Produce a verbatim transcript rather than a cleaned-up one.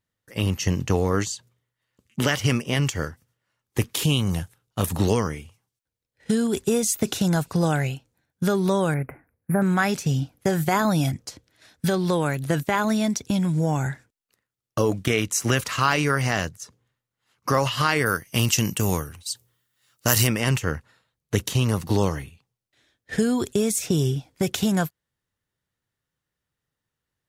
ancient doors. Let him enter, the King of glory. Who is the King of glory? The Lord, the mighty, the valiant, the Lord, the valiant in war. O gates, lift high your heads. Grow higher, ancient doors. Let him enter, the King of glory. Who is he, the King of